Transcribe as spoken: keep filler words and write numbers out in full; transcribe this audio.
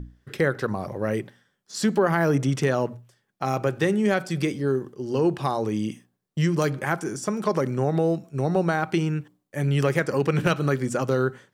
character model, right? Super highly detailed. Uh, but then you have to get your low poly. You like have to something called like normal normal mapping, and you like have to open it up in like these other